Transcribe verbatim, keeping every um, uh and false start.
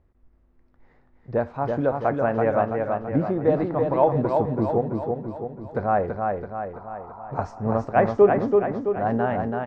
Der Fahrschüler fragt seinen Lehrer, wie viel werde ich noch brauchen bis zur Prüfung? Drei. Was, nur noch drei Stunden? Nein, nein, nein.